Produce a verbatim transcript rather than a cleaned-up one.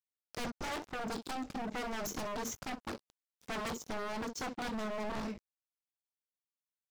Compared from the inconvenience in this couple from its relatively normal life.